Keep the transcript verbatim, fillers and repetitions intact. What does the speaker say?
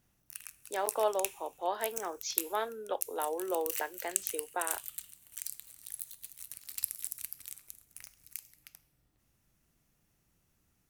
有個老婆婆喺牛池灣綠柳路等緊小巴